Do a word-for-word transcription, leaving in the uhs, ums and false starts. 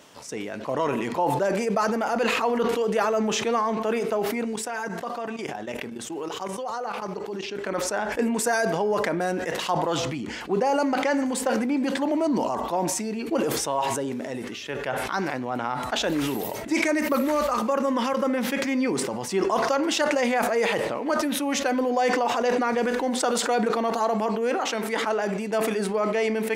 شخصيا. قرار الإيقاف ده جه بعد ما أبل حاولت تقضي على المشكلة عن طريق توفير مساعد ذكر ليها، لكن لسوء الحظ وعلى حد قول الشركة نفسها المساعد هو كمان اتحبرش بيه، وده لما كان المستخدمين بيطلبوا منه أرقام سيري والإفصاح زي ما قالت الشركة عن عنوانها عشان يزوروها. دي كانت مجموعة أخبارنا النهاردة من فكري نيوز، تفاصيل أكتر مش هتلاقيها في أي حتة، وما تنسوش تعملوا لايك لو حلقتنا عجبتكم، سبسكرايب لقناة عرب هاردوير عشان في حلقة جديدة في الأسبوع الجاي من فكري